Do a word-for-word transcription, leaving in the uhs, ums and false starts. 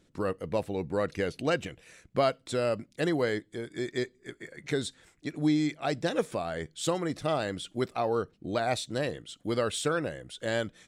Buffalo broadcast legend. But um, anyway, because we identify so many times with our last names, with our surnames. And